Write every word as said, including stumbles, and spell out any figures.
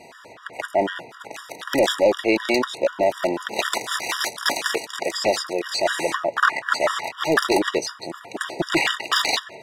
and you know, rotating and and excessively excited about it. So hopefully we get some